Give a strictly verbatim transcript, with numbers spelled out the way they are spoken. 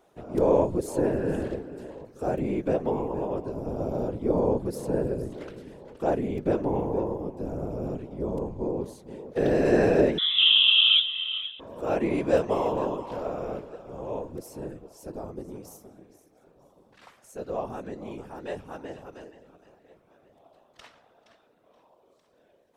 یا حسین غریب مادر، یا حسین غریب مادر، یا حسین غریب مادر، یا حسین. صدا همه نیست، صدا همه نی، همه همه همه